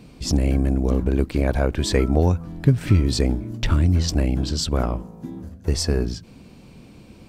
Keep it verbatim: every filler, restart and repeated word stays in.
his name, and we'll be looking at how to say more confusing Chinese names as well. This is